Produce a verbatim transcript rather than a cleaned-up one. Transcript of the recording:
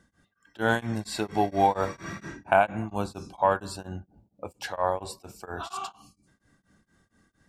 During the Civil War, Patton was a partisan of Charles the First.